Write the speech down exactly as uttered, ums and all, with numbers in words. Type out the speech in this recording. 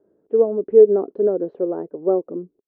Jerome appeared not to notice her lack of welcome.